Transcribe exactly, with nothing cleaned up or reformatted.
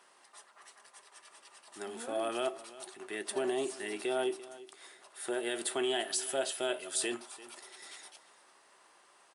Another fiver. It's going to be a twenty. There you go. thirty over twenty-eight. That's the first thirty I've seen.